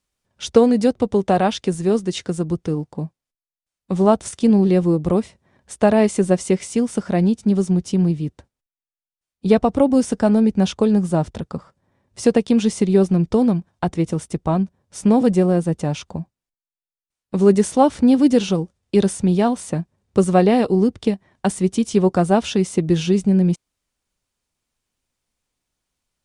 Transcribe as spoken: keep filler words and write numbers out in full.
Что он идет по полторашке, звездочка за бутылку. Влад вскинул левую бровь, стараясь изо всех сил сохранить невозмутимый вид. Я попробую сэкономить на школьных завтраках. Все таким же серьезным тоном ответил Степан, снова делая затяжку. Владислав не выдержал и рассмеялся, позволяя улыбке осветить его казавшиеся безжизненными